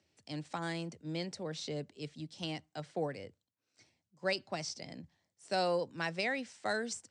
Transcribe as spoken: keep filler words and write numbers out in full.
and find mentorship if you can't afford it? Great question. So my very first